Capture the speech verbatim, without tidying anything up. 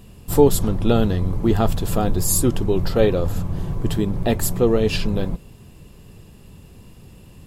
reinforcement learning, we have to find a suitable trade-off between exploration and